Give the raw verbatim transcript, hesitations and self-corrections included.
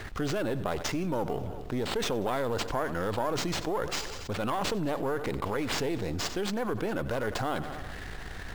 Presented by T-Mobile, the official wireless partner of Odyssey Sports. With an awesome network and great savings, there's never been a better time.